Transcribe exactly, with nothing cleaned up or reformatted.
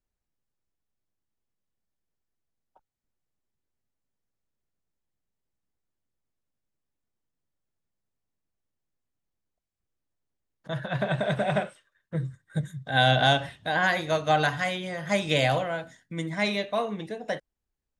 ờ ờ hay gọi, gọi là hay hay ghẹo rồi, mình hay có mình có cái